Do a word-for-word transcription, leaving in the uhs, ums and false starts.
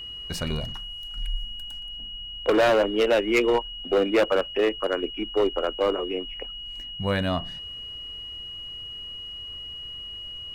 Te saludan. Hola Daniela, Diego, buen día para ustedes, para el equipo y para toda la audiencia. Bueno,